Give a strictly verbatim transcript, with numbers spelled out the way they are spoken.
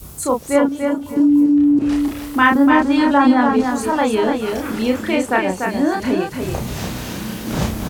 सफ्टवेयारखौ मानोना जेब्लानो आं बेखौ सालायो बियो क्रेश जागासिनो थायो।